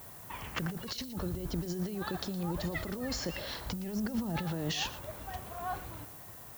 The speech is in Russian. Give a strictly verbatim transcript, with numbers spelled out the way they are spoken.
Тогда почему, когда я тебе задаю какие-нибудь вопросы, ты не разговариваешь?